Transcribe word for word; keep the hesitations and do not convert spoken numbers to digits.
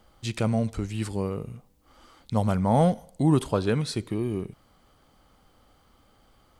médicament, on peut vivre euh, normalement. Ou le troisième, c'est que